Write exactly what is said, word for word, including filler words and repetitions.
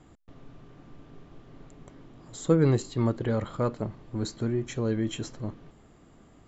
особенности матриархата в истории человечества